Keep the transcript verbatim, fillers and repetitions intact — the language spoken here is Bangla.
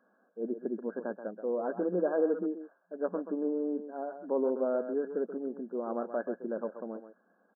এদিক সেদিক বসে থাকতাম। তো আলটিমেটলি দেখা গেল কি যখন তুমি বলো বা বিশেষ করে তুমি কিন্তু আমার পাশে ছিলে সবসময়,